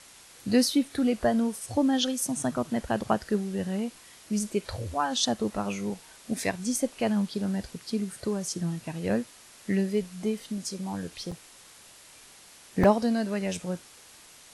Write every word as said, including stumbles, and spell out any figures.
de suivre tous les panneaux fromagerie cent cinquante mètres à droite que vous verrez, visiter trois châteaux par jour ou faire dix-sept câlins au kilomètre au petit louveteau assis dans la carriole, levez définitivement le pied. Lors de notre voyage